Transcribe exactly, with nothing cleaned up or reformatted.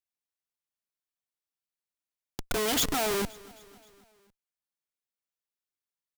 Конечно.